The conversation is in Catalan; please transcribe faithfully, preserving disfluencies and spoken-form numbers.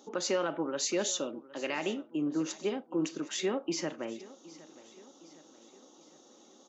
L'ocupació de la població són agrari, indústria, construcció i servei.